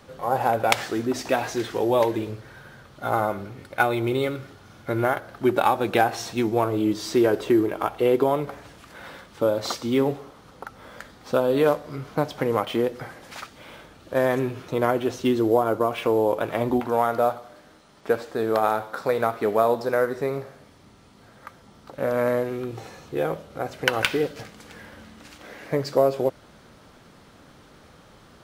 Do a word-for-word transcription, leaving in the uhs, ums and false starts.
I have actually, this gas is for welding um, aluminium and that. With the other gas you want to use C O two and argon for steel. So yeah, that's pretty much it. And you know, just use a wire brush or an angle grinder just to uh, clean up your welds and everything. And yeah, that's pretty much it. Thanks guys for watching.